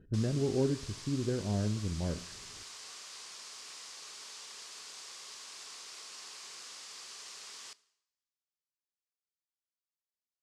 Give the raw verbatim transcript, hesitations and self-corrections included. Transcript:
The men were ordered to see to their arms and march.